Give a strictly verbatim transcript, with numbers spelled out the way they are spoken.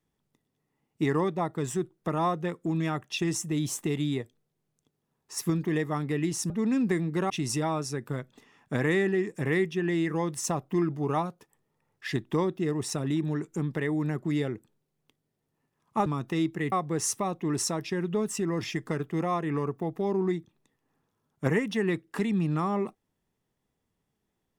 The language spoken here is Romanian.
Irod a căzut pradă unui acces de isterie. Sfântul Evanghelist, adunând în grab, cizează că rele, regele Irod s-a tulburat și tot Ierusalimul împreună cu el. Matei precabă sfatul sacerdoților și cărturarilor poporului, regele criminal